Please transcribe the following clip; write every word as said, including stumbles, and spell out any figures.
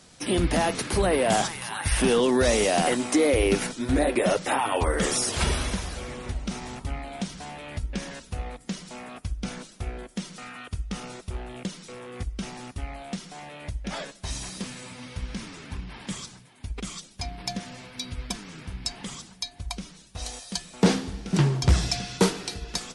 Impact Playa, Phil Rea, and Dave Mega Powers.